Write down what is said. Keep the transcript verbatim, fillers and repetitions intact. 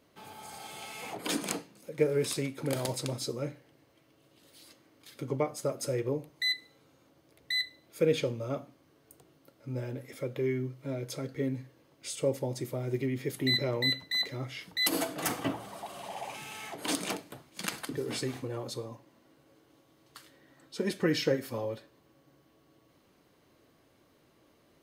I get the receipt coming out automatically. If I go back to that table, finish on that, and then if I do uh, type in twelve forty-five, they give you fifteen pounds cash. Get the receipt coming out as well. So it's pretty straightforward.